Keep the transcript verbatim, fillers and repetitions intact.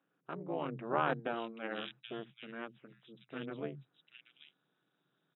I'm going to ride down there, Wolf announced constrainedly.